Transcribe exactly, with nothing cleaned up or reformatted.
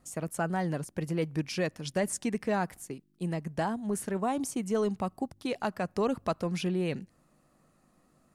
рационально распределять бюджет, ждать скидок и акций. Иногда мы срываемся и делаем покупки, о которых потом жалеем.